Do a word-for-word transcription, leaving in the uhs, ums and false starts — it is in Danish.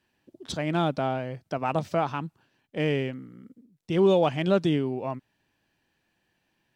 trænere, der, der var der før ham. Øh, derudover handler det jo om